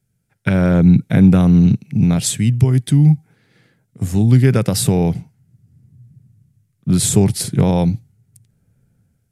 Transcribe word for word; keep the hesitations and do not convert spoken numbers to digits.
Um, en dan naar Sweetboy toe voelde je dat dat zo... Een soort... ja